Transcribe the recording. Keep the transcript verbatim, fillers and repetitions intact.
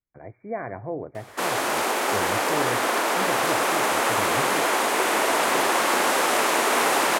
马来西亚，然后我在泰国，我们是一个比较具体的名字。